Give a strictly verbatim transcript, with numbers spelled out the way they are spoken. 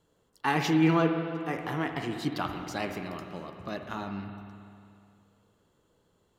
Actually, you know what? I, I might actually keep talking because I have a thing I want to pull up. But um,